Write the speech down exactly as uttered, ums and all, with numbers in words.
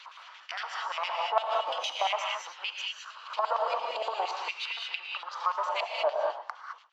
Following new restrictions imposed on the sector.